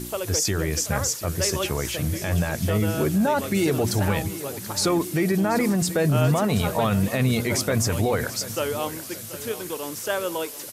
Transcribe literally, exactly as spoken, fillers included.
the seriousness of the situation and that they would not be able to win. So they did not even spend money on any expensive lawyers. So um, the, the two of them got on. Sarah liked